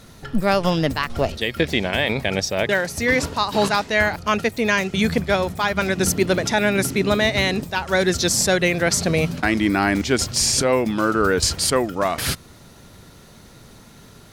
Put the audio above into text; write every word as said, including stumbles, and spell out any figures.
Drove them the back way. J fifty-nine kind of sucks. There are serious potholes out there. On fifty-nine, you could go five under the speed limit, ten under the speed limit, and that road is just so dangerous to me. ninety-nine, just so murderous, so rough.